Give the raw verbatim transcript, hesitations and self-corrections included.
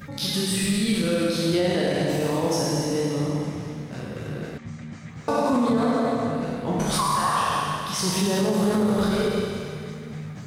Qui te suivent, euh, qui viennent à des conférences, à des événements. Euh, combien, en pourcentage, qui sont finalement vraiment prêts